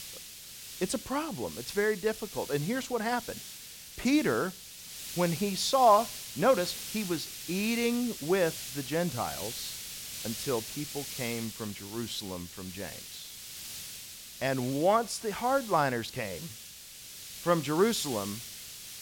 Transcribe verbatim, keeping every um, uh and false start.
It's a problem. It's very difficult. And here's what happened. Peter, when he saw, notice, he was eating with the Gentiles until people came from Jerusalem from James. And once the hardliners came from Jerusalem,